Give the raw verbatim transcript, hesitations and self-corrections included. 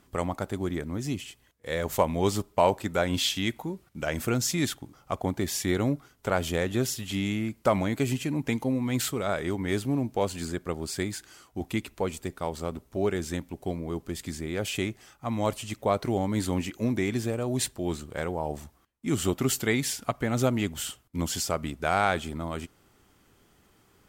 para uma categoria. Não existe. É o famoso pau que dá em Chico, dá em Francisco. Aconteceram tragédias de tamanho que a gente não tem como mensurar. Eu mesmo não posso dizer para vocês o que, que pode ter causado, por exemplo, como eu pesquisei e achei, a morte de quatro homens, onde um deles era o esposo, era o alvo. E os outros três, apenas amigos. Não se sabe idade, não...